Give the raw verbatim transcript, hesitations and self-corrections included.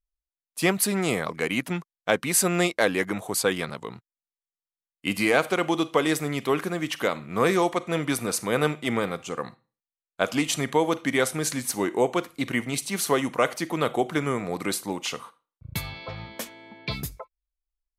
тем ценнее алгоритм, описанный Олегом Хусаеновым. Идеи автора будут полезны не только новичкам, но и опытным бизнесменам и менеджерам. Отличный повод переосмыслить свой опыт и привнести в свою практику накопленную мудрость лучших.